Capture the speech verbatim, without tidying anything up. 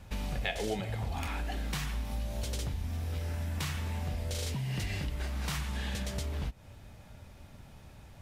Yeah, we'll make a lot.